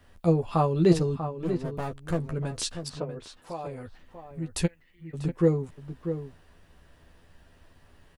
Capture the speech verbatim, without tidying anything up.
Oh, how little, how little about compliments, swords, fire, return of the grove, of the grove.